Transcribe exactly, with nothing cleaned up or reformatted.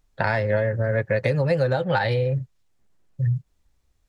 Rồi, rồi, rồi, rồi, rồi kiểu người mấy người lớn lại